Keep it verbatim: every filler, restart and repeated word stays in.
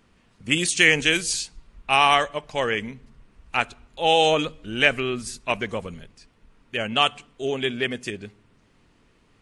These changes are occurring at all levels of the government. They are not only limited